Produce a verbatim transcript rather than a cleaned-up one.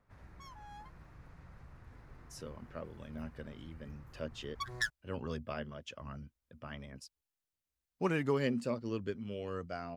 So I'm probably not going to even touch it. I don't really buy much on Binance. Wanted to go ahead and talk a little bit more about